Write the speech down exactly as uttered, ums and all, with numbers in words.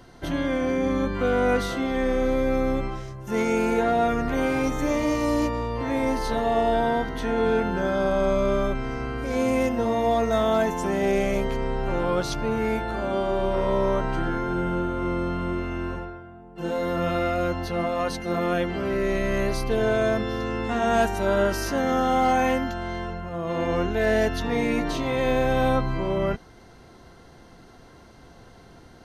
to pursue the only thee resolve to know in all I think or speak or do. The task thy wisdom hath assigned, oh let me cheerful